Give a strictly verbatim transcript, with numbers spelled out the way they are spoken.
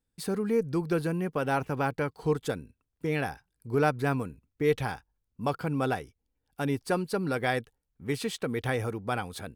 मानिसहरूले दुग्धजन्य पदार्थबाट खुर्चन, पेँडा, गुलाब जामुन, पेठा, मक्खन मलाई अनि चमचम लगायत विशिष्ट मिठाईहरू बनाउँछन्।